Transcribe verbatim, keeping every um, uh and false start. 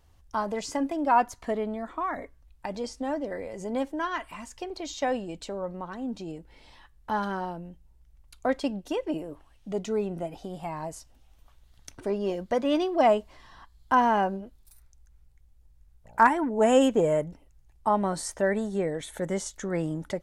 Uh, there's something God's put in your heart. I just know there is. And if not, ask Him to show you, to remind you, um, or to give you the dream that He has for you. But anyway, um, I waited almost thirty years for this dream to